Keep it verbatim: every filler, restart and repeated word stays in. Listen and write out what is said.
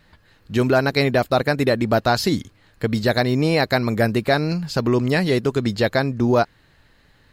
Jumlah anak yang didaftarkan tidak dibatasi. Kebijakan ini akan menggantikan sebelumnya, yaitu kebijakan dua